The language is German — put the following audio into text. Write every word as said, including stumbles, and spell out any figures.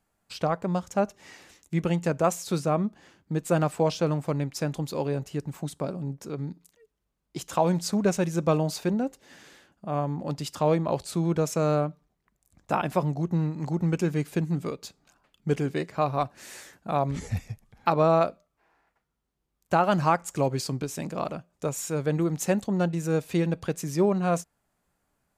stark gemacht hat. Wie bringt er das zusammen mit seiner Vorstellung von dem zentrumsorientierten Fußball? Und ähm, ich traue ihm zu, dass er diese Balance findet. Ähm, und ich traue ihm auch zu, dass er da einfach einen guten, einen guten Mittelweg finden wird. Mittelweg, haha. ähm, aber daran hakt es, glaube ich, so ein bisschen gerade. Dass, äh, wenn du im Zentrum dann diese fehlende Präzision hast,